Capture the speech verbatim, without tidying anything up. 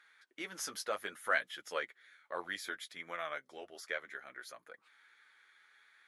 Even some stuff in French. It's like our research team went on a global scavenger hunt or something.